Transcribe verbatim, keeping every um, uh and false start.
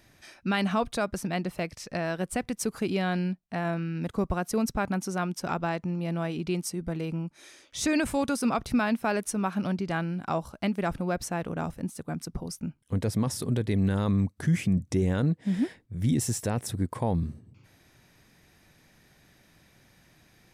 Mein Hauptjob ist im Endeffekt, äh, Rezepte zu kreieren, ähm, mit Kooperationspartnern zusammenzuarbeiten, mir neue Ideen zu überlegen, schöne Fotos im optimalen Falle zu machen und die dann auch entweder auf eine Website oder auf Instagram zu posten. Und das machst du unter dem Namen Küchendern. Mhm. Wie ist es dazu gekommen?